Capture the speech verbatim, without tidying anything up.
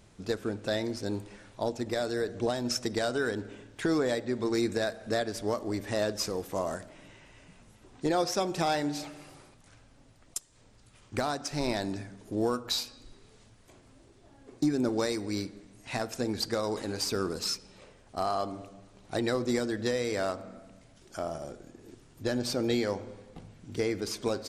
different things, and altogether it blends together, and truly I do believe that that is what we've had so far. You know, sometimes God's hand works even the way we have things go in a service. Um, I know the other day uh, uh, Dennis O'Neill gave a split